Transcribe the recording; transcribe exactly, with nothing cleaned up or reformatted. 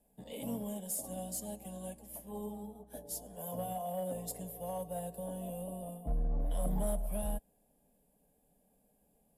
And even when I start acting like a fool, somehow I always can fall back on you. Now my pride